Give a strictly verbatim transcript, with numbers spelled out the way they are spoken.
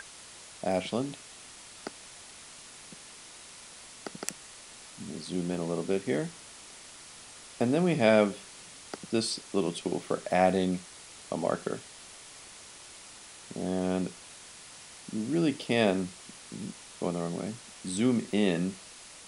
Ashland. Zoom in a little bit here. And then we have this little tool for adding a marker. And you really can, going the wrong way, zoom in